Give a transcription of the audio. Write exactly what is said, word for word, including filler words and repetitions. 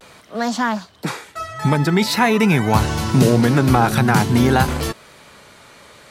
ไม่ใช่มันจะไม่ใช่ได้ไงวะโมเมนต์มันมาขนาดนี้ละ